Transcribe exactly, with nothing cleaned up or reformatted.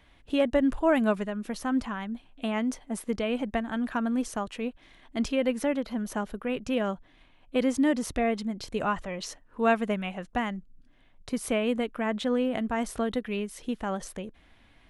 He had been poring over them for some time, and, as the day had been uncommonly sultry, and he had exerted himself a great deal, it is no disparagement to the authors, whoever they may have been, to say that gradually and by slow degrees he fell asleep.